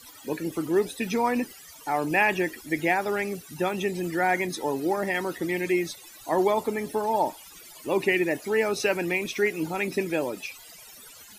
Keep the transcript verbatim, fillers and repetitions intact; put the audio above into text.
Looking for groups to join? Our Magic, the Gathering, Dungeons and Dragons, or Warhammer communities are welcoming for all. Located at three oh seven Main Street in Huntington Village.